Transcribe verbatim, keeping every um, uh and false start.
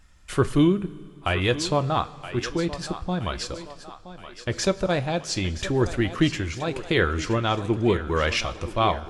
For food, I yet saw not which way to supply myself, except that I had seen two or three creatures like hares run out of the wood where I shot the fowl.